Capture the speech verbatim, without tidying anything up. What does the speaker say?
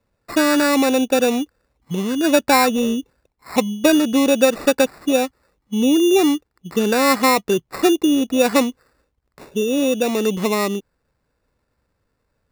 वर्षाणामनन्तरं मानवतायै हब्बल् दूरदर्शकस्य मूल्यं जनाः पृच्छन्ति इति अहं खेदमनुभवामि।